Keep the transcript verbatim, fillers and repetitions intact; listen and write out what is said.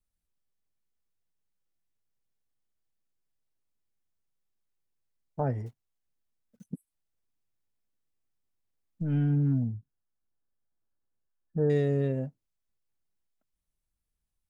はい。うん。えー、